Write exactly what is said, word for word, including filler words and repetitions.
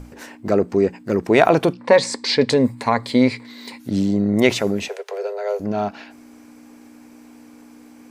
galopuje, galopuje, ale to też z przyczyn takich i nie chciałbym się wypowiadać na, na